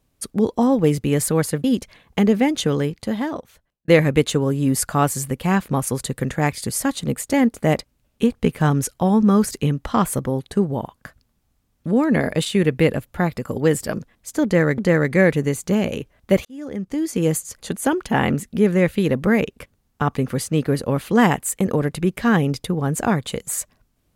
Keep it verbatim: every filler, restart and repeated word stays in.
will always be a source of heat and eventually to health. Their habitual use causes the calf muscles to contract to such an extent that it becomes almost impossible to walk. Warner eschewed a bit of practical wisdom, still de rigueur to this day, that heel enthusiasts should sometimes give their feet a break, opting for sneakers or flats in order to be kind to one's arches.